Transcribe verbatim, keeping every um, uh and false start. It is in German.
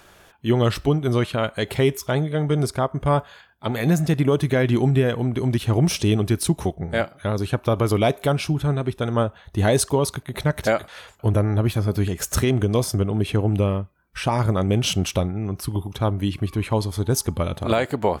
junger Spund in solche Arcades reingegangen bin. Es gab ein paar. Am Ende sind ja die Leute geil, die um dir, um, um dich herumstehen und dir zugucken. Ja. Ja, also ich habe da bei so Lightgun-Shootern habe ich dann immer die Highscores geknackt. Ja. Und dann habe ich das natürlich extrem genossen, wenn um mich herum da Scharen an Menschen standen und zugeguckt haben, wie ich mich durch House of the Dead geballert habe. Like a boss.